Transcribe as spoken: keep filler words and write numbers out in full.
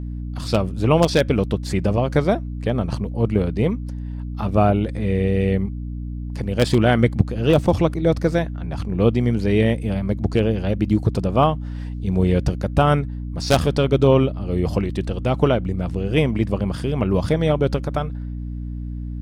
עכשיו, זה לא אומר שאפל לא תוציא דבר כזה, כן, אנחנו עוד לא יודעים, אבל אה, כנראה שאולי המקבוק אייר יהפוך להיות כזה, אנחנו לא יודעים אם זה יהיה, המקבוק אייר יראה בדיוק אותו דבר, אם הוא יהיה יותר קטן, מסך יותר גדול, הרי הוא יכול להיות יותר דק אולי, בלי מאווררים, בלי דברים אחרים, הלוח יהיה הרבה יותר קטן,